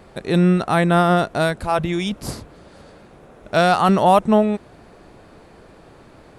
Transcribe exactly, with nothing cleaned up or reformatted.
in einer äh, Kardioid-Anordnung.